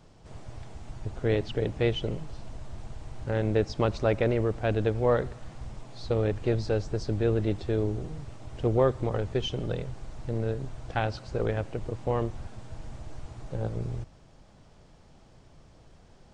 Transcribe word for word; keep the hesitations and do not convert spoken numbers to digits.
It creates great patience. And it's much like any repetitive work. So it gives us this ability to, to work more efficiently in the tasks that we have to perform. Um,